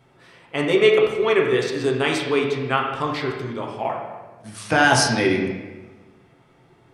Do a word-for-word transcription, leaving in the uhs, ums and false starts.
And they make a point of this as a nice way to not puncture through the heart. Fascinating.